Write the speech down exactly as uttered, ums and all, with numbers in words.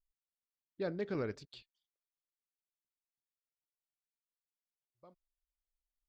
Yani ne kadar etik? Ben